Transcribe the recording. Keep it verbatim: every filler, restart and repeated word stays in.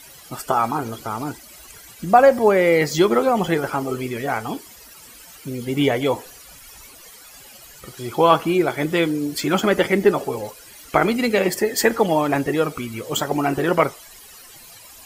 No estaba mal, no estaba mal. Vale, pues yo creo que vamos a ir dejando el vídeo ya, ¿no? Diría yo. Porque si juego aquí, la gente... Si no se mete gente, no juego. Para mí tiene que ser como el anterior vídeo. O sea, como el anterior partido.